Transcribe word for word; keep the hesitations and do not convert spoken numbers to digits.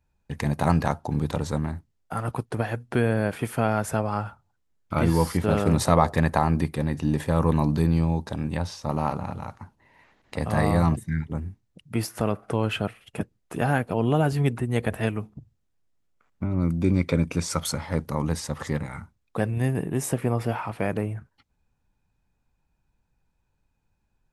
كانت عندي على الكمبيوتر زمان. انا كنت بحب فيفا سبعة. ايوه، بيس فيفا ألفين وسبعة كانت عندي، كانت اللي فيها رونالدينيو، كان يس لا لا لا، كانت ايام اه فعلا. بيس تلتاشر كانت، يا والله العظيم الدنيا كانت حلوه. الدنيا كانت لسه بصحتها ولسه بخيرها. كان لسه في نصيحة فعليا.